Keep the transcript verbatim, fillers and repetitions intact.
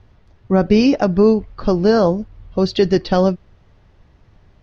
Rabi Abu Khalil hosted the television